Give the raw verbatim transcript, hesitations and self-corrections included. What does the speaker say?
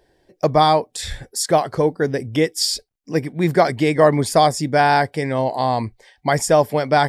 about Scott Coker that gets, like, we've got Gegard Mousasi back, you know, um, myself went back